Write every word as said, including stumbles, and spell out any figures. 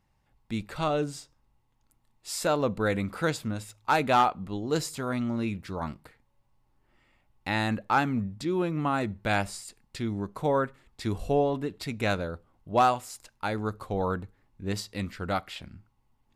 because celebrating Christmas, I got blisteringly drunk. And I'm doing my best to record, to hold it together whilst I record this introduction.